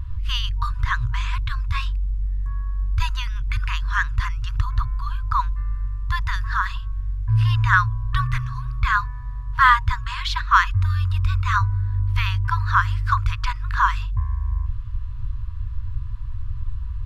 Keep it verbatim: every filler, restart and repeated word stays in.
khi ôm thằng bé trong tay. Thế nhưng đến ngày hoàn thành những thủ tục cuối cùng, tôi tự hỏi khi nào, trong tình huống nào, và thằng bé sẽ hỏi tôi như thế nào về câu hỏi không thể tránh khỏi.